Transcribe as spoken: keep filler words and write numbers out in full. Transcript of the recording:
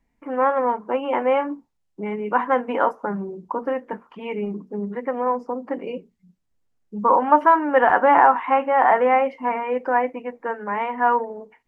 ان انا لما باجي انام يعني بحلم بيه اصلا من كتر التفكير، يعني من فكرة ان انا وصلت لايه. بقوم مثلا مراقباه او حاجة الاقيه عايش حياته عادي جدا معاها،